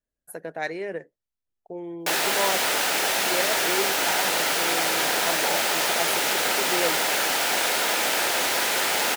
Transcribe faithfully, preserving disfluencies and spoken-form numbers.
essa cantareira com o Pinóquio, que é ele estava com a morte, que passou por dele.